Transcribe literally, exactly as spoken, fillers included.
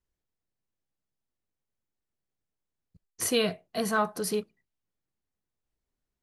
Sì, esatto, sì.